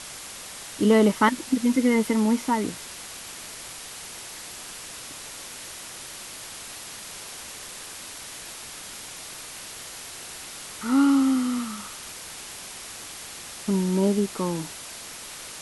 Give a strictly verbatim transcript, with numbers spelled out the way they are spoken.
Y los elefantes yo pienso que deben ser muy sabios. ¡Ah! Un médico.